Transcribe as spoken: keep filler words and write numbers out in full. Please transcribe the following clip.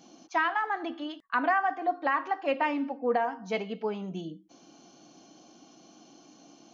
చాలా మందికి అమరావతిలో ప్లాట్ల కేటాయింపు కూడా జరిగిపోయింది.